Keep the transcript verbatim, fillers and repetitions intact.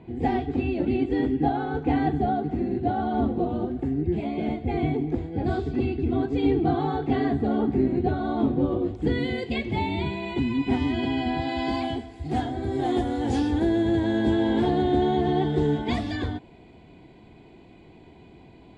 さっきよりずっと加速度をつけて楽しい気持ちも加速度をつけて